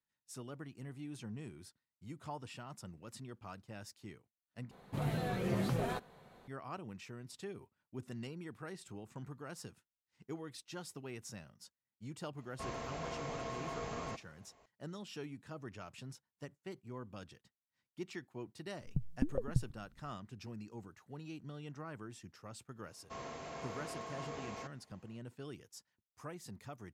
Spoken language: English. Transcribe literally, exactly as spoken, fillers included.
Celebrity interviews or news, you call the shots on what's in your podcast queue. And your auto insurance too, with the Name Your Price tool from Progressive. It works just the way it sounds. You tell Progressive how much you want to pay for car insurance, and they'll show you coverage options that fit your budget. Get your quote today at Progressive dot com to join the over twenty-eight million drivers who trust Progressive. Progressive Casualty Insurance Company and Affiliates. Price and coverage.